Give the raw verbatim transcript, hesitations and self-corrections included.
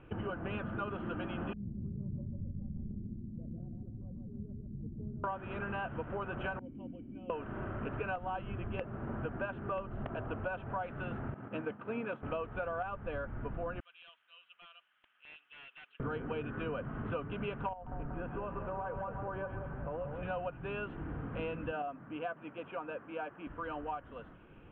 Give you advance notice of any news on the internet before the general public knows. It's going to allow you to get the best boats at the best prices and the cleanest boats that are out there before anybody else knows about them, and uh, that's a great way to do it. So give me a call if this wasn't the right one for you. I'll let you know what it is, and um, be happy to get you on that V I P free on watch list.